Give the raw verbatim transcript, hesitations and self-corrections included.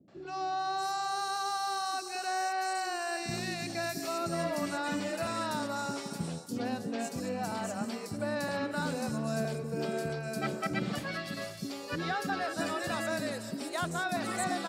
No creí que con una mirada sentenciara mi pena de muerte. Y ándale, señorita Félix, ya sabes que eres la